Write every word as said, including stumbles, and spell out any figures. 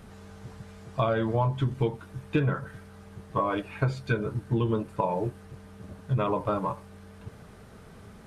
I want to book dinner by Heston Blumenthal in Alabama.